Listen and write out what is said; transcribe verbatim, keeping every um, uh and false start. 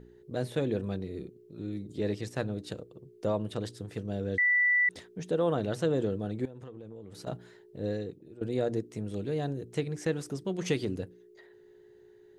Ben söylüyorum hani e, gerekirse hani ça- devamlı çalıştığım firmaya ver. Müşteri onaylarsa veriyorum. Hani güven problemi olursa e, ürünü iade ettiğimiz oluyor. Yani teknik servis kısmı bu şekilde.